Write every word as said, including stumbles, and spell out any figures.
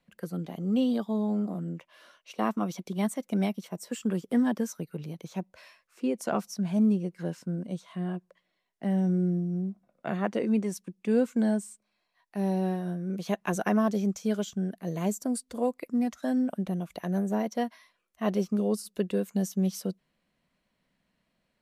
mit gesunder Ernährung und Schlafen. Aber ich habe die ganze Zeit gemerkt, ich war zwischendurch immer dysreguliert. Ich habe viel zu oft zum Handy gegriffen. Ich habe ähm, hatte irgendwie dieses Bedürfnis, ähm, ich, also einmal hatte ich einen tierischen Leistungsdruck in mir drin und dann auf der anderen Seite hatte ich ein großes Bedürfnis, mich so